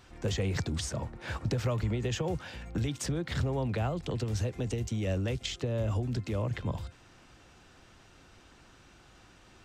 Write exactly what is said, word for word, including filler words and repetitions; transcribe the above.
Das ist eigentlich die Aussage. Und dann frage ich mich dann schon, liegt es wirklich nur am Geld oder was hat man denn die letzten hundert Jahre gemacht?